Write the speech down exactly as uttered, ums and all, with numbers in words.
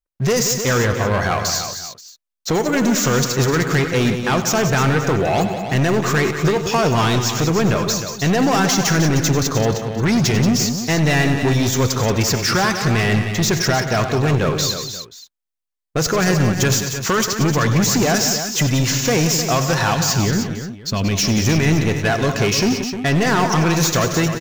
this area of our house. So what we're going to do first is we're going to create an outside boundary of the wall, and then we'll create little polylines for the windows. And then we'll actually turn them into what's called regions, and then we'll use what's called the subtract command to subtract out the windows. Let's go ahead and just first move our U C S to the face of the house here. So I'll make sure you zoom in to get to that location. And now I'm going to just start the